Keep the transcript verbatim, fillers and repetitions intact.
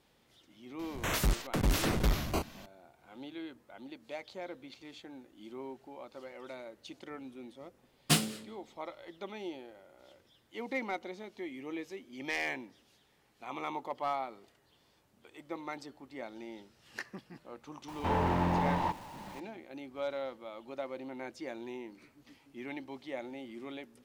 हिरो हामीले हामीले व्याख्या र विश्लेषण हिरोको अथवा एउटा चित्रण जुन छ त्यो फरक एकदमै एउटै मात्रै छ। त्यो हिरोले चाहिँ हिम्यान, लामो लामो कपाल, एकदम मान्छे कुटिहाल्ने, ठुल्ठुलो हैन, अनि गएर गोदावरीमा नाचिहाल्ने, हिरोनी बोकिहाल्ने, हिरोले